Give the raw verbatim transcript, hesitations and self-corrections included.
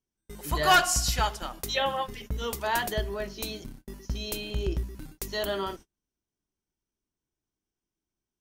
For that, God's shut up! Your mom is so bad that when she she said on